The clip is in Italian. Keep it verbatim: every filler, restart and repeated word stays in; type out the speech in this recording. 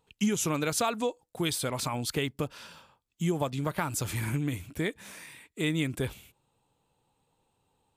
Io sono Andrea Salvo, questo è la Soundscape. Io vado in vacanza finalmente e niente,